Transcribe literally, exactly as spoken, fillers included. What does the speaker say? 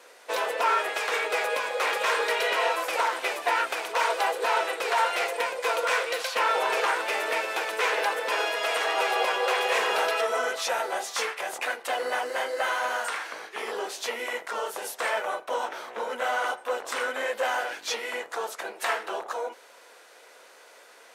Las chicas cantan la la la y los chicos esperan por una oportunidad. Chicos cantando con